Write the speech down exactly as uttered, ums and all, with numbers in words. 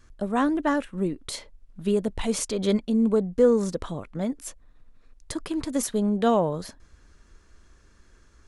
A roundabout route, via the postage and inward bills departments, took him to the swing doors.